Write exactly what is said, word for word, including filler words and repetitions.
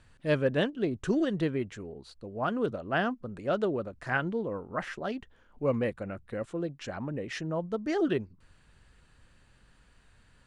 Evidently, two individuals, the one with a lamp and the other with a candle or rushlight, were making a careful examination of the building.